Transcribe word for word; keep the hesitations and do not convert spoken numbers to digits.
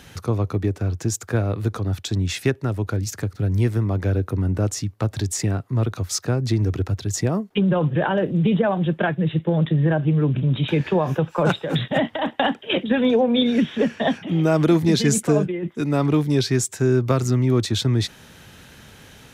Dodatkowa kobieta, artystka, wykonawczyni, świetna wokalistka, która nie wymaga rekomendacji, Patrycja Markowska. Dzień dobry, Patrycja. Dzień dobry, ale wiedziałam, że pragnę się połączyć z Radiem Lublin. Dzisiaj czułam to w kościach, że, że mi umilisz. Nam również, jest, nam również jest bardzo miło, cieszymy się.